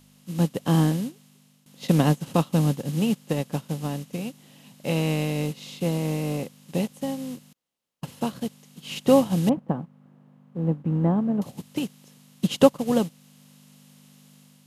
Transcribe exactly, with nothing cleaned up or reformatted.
מדען, שמאז הפך למדענית, כך הבנתי, שבעצם הפך את אשתו המתה לבינה מלאכותית. אשתו קראו לה